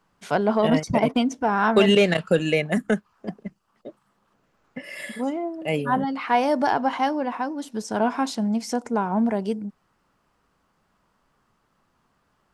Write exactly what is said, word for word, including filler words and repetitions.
فاللي هو مش آه، هينفع اعمل. كلنا كلنا. ايوه. وعلى الحياة بقى بحاول احوش بصراحة عشان نفسي اطلع عمرة جدا.